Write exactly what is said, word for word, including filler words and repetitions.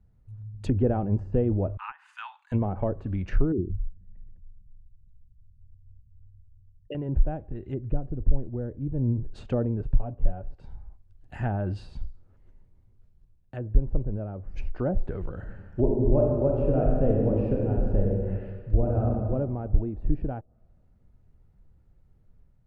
to get out and say what I felt in my heart to be true. And in fact, it, it got to the point where even starting this podcast has has been something that I've stressed over. What what, what should I say? What shouldn't I say? What uh, what are my beliefs? Who should I